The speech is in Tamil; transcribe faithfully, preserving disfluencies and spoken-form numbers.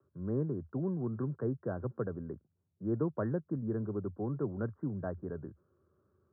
மேலே தூண் ஒன்றும் கைக்கு அகப்படவில்லை. ஏதோ பள்ளத்தில் இறங்குவது போன்ற உணர்ச்சி உண்டாகிறது.